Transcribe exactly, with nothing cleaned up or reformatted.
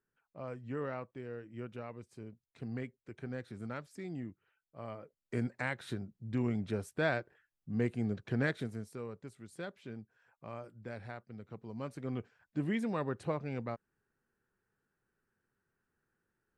uh, you're out there. Your job is to can make the connections, and I've seen you uh, in action doing just that, making the connections. And so at this reception uh, that happened a couple of months ago, the reason why we're talking about